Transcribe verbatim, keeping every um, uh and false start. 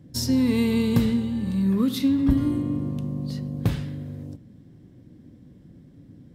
See what you meant.